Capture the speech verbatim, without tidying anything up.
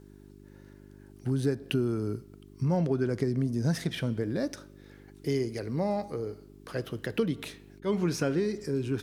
Vous êtes euh, membre de l'Académie des inscriptions et belles-lettres et également euh, prêtre catholique. Comme vous le savez, je